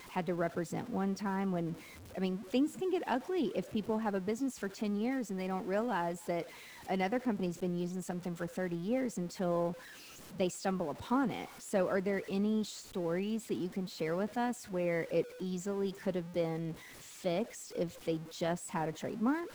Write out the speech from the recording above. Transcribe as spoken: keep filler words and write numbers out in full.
had to represent one time when, I mean, things can get ugly if people have a business for ten years and they don't realize that another company's been using something for thirty years until they stumble upon it. So are there any stories that you can share with us where it easily could have been fixed if they just had a trademark?